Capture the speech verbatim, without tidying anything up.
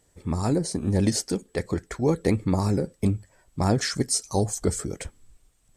Denkmale sind in der Liste der Kulturdenkmale in Malschwitz aufgeführt.